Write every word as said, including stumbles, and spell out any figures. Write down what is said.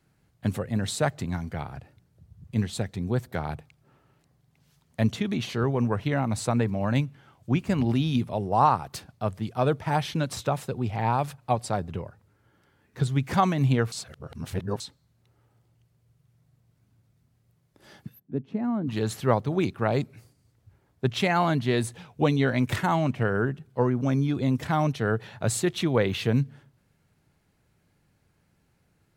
and for intersecting on God, intersecting with God. And to be sure, when we're here on a Sunday morning, we can leave a lot of the other passionate stuff that we have outside the door. Because we come in here. The challenge is throughout the week, right? The challenge is when you're encountered, or when you encounter a situation